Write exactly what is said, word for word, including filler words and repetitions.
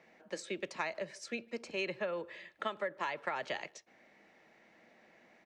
the sweet potato, sweet potato comfort pie project.